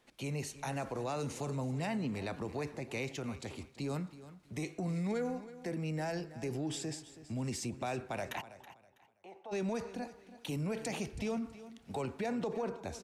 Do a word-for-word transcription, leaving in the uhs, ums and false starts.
quienes han aprobado en forma unánime la propuesta que ha hecho nuestra gestión de un nuevo terminal de buses municipal para acá. Esto demuestra que en nuestra gestión, golpeando puertas